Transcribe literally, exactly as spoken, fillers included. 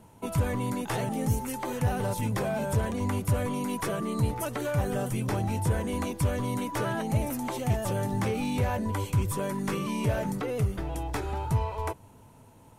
Turning it, I can sleep without you, girl. Turning it, turning it, turning it, my girl. I love it when you turning it, turning it, turning it. You turn me on, you turn me on.